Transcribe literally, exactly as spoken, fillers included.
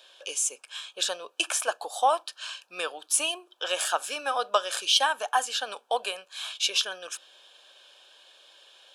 עסק. יש לנו X לקוחות, מרוצים, רחבים מאוד ברכישה, ואז יש לנו עוגן שיש לנו